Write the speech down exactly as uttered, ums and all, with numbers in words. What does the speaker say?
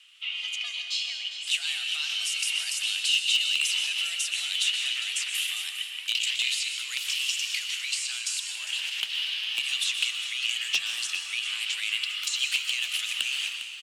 Let's go to Chili's. Try our bottomless express lunch. Chili's, pepper and some lunch, pepper and some fun. Introducing great tasting Capri Sun Sport. It helps you get re-energized and rehydrated so you can get up for the game.